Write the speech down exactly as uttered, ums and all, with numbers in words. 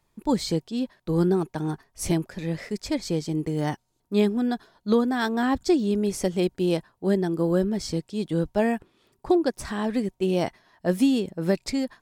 부시기 도능당 샘크르 흐처제진데 년훈 로나 납지 이미슬레비 원능고 외마시기 조버 콩가 차르데 위 버트